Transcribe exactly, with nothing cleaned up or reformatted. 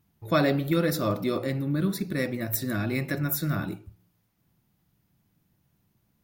Quale miglior esordio e numerosi premi nazionali e internazionali.